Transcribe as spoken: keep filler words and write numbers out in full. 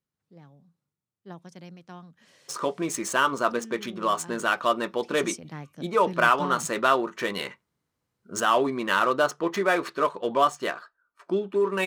แล้วเราก็จะได้ไม่ต้อง schopný si sám zabezpečiť vlastné základné potreby. Ide o právo na seba určenie. Záujmy národa spočívajú v troch oblastiach. V kultúrnej,